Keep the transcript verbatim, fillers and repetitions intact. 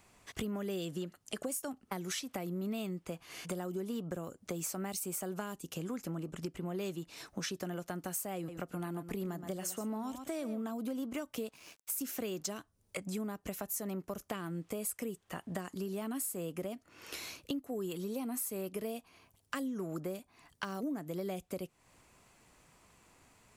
Primo Levi, e questo all'uscita imminente dell'audiolibro dei Sommersi Salvati, che è l'ultimo libro di Primo Levi, uscito nell'ottantasei, proprio un anno prima della sua morte, un audiolibro che si fregia di una prefazione importante scritta da Liliana Segre, in cui Liliana Segre allude a una delle lettere